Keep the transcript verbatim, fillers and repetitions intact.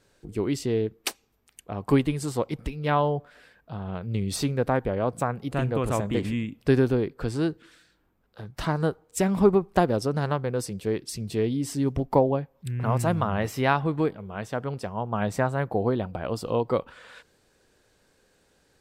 有一些啊、呃、规定是说一定要啊、呃、女性的代表要占一定的 percentage， 对对对，可是呃他呢这样会不会代表着他那边的性觉性觉意识又不够诶、嗯、然后在马来西亚会不会、呃、马来西亚不用讲哦，马来西亚现在国会两百二十二个，